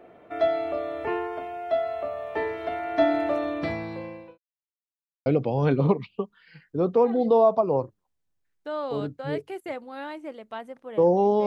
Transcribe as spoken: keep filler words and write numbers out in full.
Ahí lo pongo en el horno. Entonces todo el mundo va para el horno. Todo, todo el porque que se mueva y se le pase por el frente. todo